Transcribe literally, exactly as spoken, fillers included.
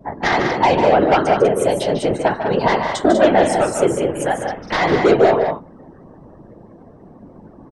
And I know a lot of dissensions. In fact, we had two winners from St. Vincent, and they won.